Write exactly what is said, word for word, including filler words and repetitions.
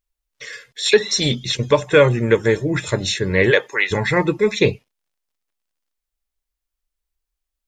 Ceux-ci sont porteurs d'une livrée rouge traditionnelle pour les engins de pompiers.